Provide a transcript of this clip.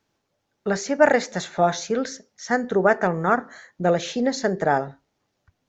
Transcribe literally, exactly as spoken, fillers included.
Les seves restes fòssils s'han trobat al nord de la Xina central.